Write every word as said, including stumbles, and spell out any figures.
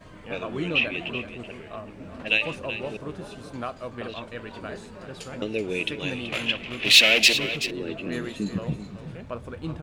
Yeah, we know that Bluetooth, um, first of all, Bluetooth is not available on every device. That's right. On their way to Besides, Bluetooth is very slow, but for the internet.